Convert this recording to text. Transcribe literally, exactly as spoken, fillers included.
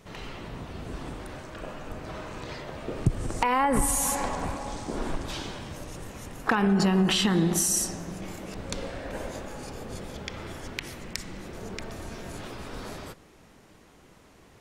as conjunctions.